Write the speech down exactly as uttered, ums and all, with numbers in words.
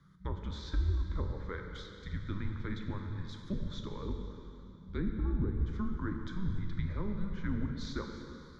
After similar power effects to give the lean-faced one his full style, they will arrange for a great tourney to be held in Sherwood itself.